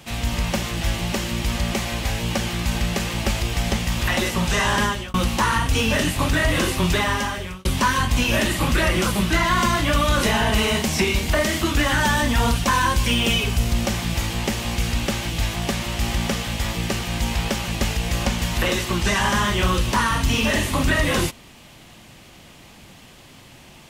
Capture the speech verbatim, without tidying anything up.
Feliz cumpleaños a ti. Feliz cumpleaños, feliz cumpleaños a ti. Feliz cumpleaños, cumpleaños de Alexi. Feliz cumpleaños a ti. Feliz cumpleaños a ti. Feliz cumpleaños.